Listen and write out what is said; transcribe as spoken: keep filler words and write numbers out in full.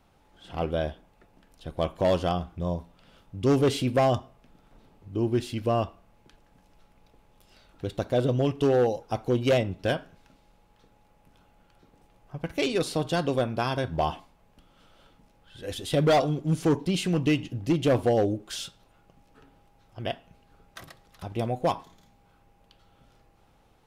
Salve. C'è qualcosa? No. Dove si va? Dove si va? Questa casa è molto accogliente. Ma perché io so già dove andare? Bah. Sembra un, un fortissimo déjà vu. Vabbè. Apriamo qua.